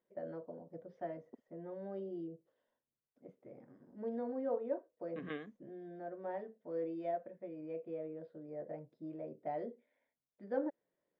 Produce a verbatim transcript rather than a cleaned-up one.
¿no? Como que tú sabes, este, no muy, este, muy, no muy obvio, pues Ujú. normal, podría, preferiría que haya vivido su vida tranquila y tal. De todas